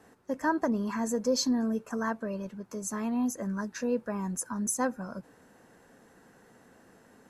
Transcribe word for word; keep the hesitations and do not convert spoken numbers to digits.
The company has additionally collaborated with designers and luxury brands on several occasions.